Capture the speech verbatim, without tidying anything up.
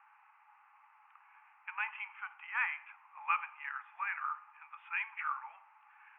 In nineteen fifty-eight, eleven years later, in the same journal,